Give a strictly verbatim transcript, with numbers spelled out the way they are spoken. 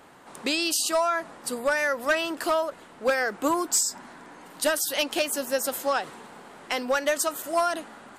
Be sure to wear a raincoat, wear boots, just in case if there's a flood. And when there's a flood,